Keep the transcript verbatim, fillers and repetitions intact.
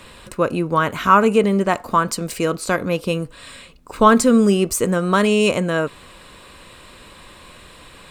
what you want, how to get into that quantum field, start making quantum leaps in the money and the